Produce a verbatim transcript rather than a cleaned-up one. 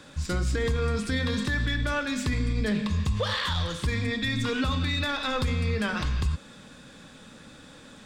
So sailors till they step it on the scene. Wow, say this a love in a arena.